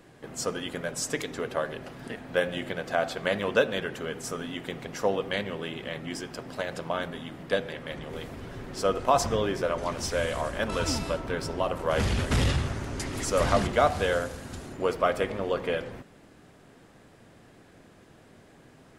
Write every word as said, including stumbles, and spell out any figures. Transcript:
so that you can then stick it to a target. Yeah. Then you can attach a manual detonator to it so that you can control it manually and use it to plant a mine that you can detonate manually. So the possibilities, I don't want to say, are endless, but there's a lot of variety in our game. So how we got there was by taking a look at